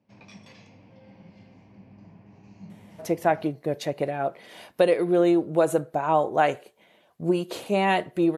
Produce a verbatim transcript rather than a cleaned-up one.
TikTok, you can go check it out. But it really was about like, we can't be